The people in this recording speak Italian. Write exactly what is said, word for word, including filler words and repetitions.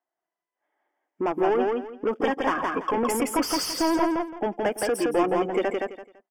Ma voi lo trattate come se fosse solo un pezzo di buona letteratura.